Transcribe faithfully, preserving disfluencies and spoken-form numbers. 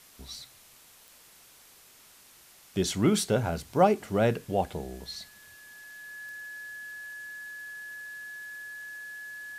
This rooster has bright red wattles.